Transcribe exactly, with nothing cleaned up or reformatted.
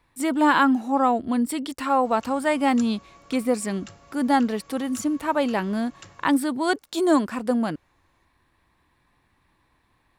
जेब्ला आं हराव मोनसे गिथाव बाथाव जायगानि गेजेरजों गोदान रेस्टुरेन्टसिम थाबायलाङो, आं जोबोद गिनो ओंखारदोंमोन।